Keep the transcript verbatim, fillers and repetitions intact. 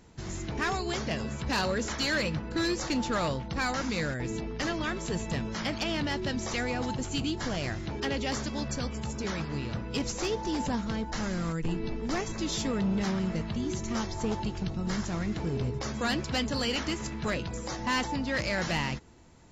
power windows, power steering, cruise control, power mirrors, an alarm system, an A M F M stereo with a C D player, an adjustable tilt steering wheel. If safety is a high priority, rest assured knowing that these top safety components are included: front ventilated disc brakes, passenger airbag,